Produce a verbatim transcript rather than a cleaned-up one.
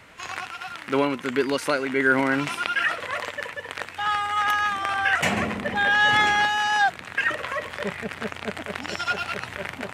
The one with the bit slightly bigger horns.